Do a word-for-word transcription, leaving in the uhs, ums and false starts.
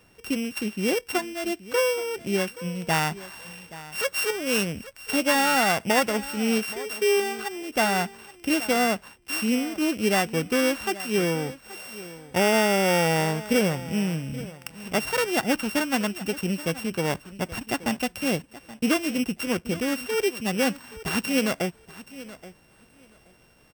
김수희의 첫날의 꿈이었습니다. 학부님, 제가 멋없이 튼튼합니다. 그래서 진국이라고도 하지요. 어, 그래요. 음. 야, 사람이, 어, 저 사람 만나면 진짜 재밌다, 즐거워. 나 반짝반짝해. 이런 얘기는 듣지 못해도 세월이 지나면 나중에는, 어, 나중에는, 어,